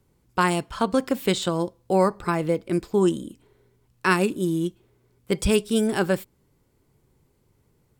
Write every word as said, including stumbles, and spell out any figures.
by a public official or private employee, that is, the taking of a